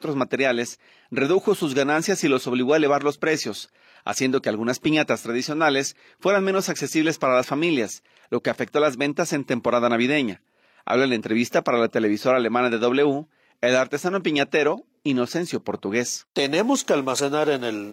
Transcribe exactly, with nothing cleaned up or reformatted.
otros materiales, redujo sus ganancias y los obligó a elevar los precios, haciendo que algunas piñatas tradicionales fueran menos accesibles para las familias, lo que afectó las ventas en temporada navideña. Habla en la entrevista para la televisora alemana D W, el artesano piñatero Inocencio Portugués. Tenemos que almacenar en el